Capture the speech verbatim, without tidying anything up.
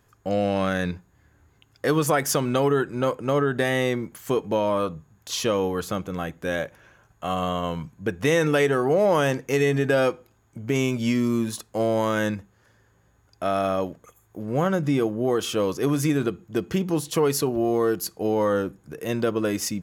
on. It was like some Notre Notre Dame football show or something like that. Um, but then later on, it ended up being used on uh, one of the award shows. It was either the, the People's Choice Awards or the N double A C